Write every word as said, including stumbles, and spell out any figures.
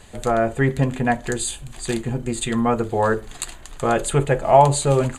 Uh, three pin connectors, so you can hook these to your motherboard. But Swiftech also includes